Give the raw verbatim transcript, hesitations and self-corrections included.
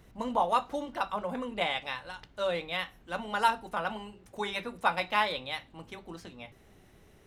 มึงบอกว่าพุ่มกับเอาหนูให้มึงแดกอ่ะแล้วเอออย่างเงี้ยแล้วมึงมาเล่าให้กูฟังแล้วมึงคุยกันให้กูฟังใกล้ๆอย่างเงี้ยมึงคิดว่ากูรู้สึกไง